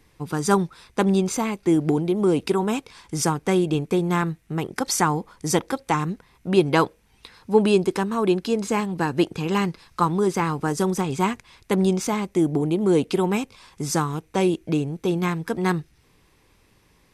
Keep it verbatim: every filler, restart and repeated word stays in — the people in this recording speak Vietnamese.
và dông, tầm nhìn xa từ bốn đến mười ki lô mét, gió Tây đến Tây Nam mạnh cấp sáu, giật cấp tám, biển động. Vùng biển từ Cà Mau đến Kiên Giang và Vịnh Thái Lan có mưa rào và dông rải rác, tầm nhìn xa từ bốn đến mười ki lô mét, gió Tây đến Tây Nam cấp năm.